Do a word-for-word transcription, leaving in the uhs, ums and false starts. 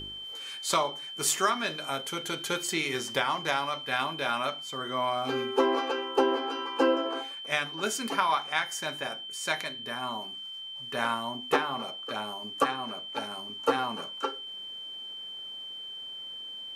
So the strum in uh, Tootsie is down, down, up, down, down, up. So we're going, and listen to how I accent that second down, down, down, up, down, down, up, down, down, up.